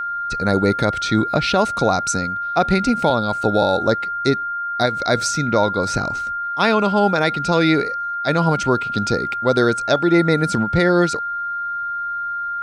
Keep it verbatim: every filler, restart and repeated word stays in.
and I wake up to a shelf collapsing, a painting falling off the wall. Like it, I've I've seen it all go south. I own a home, and I can tell you, I know how much work it can take, whether it's everyday maintenance and repairs